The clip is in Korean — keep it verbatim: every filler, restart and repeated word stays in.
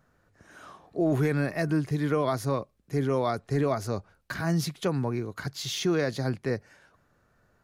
오후에는 애들 데리러 와서 데리러 와 데려와서 간식 좀 먹이고 같이 쉬어야지 할 때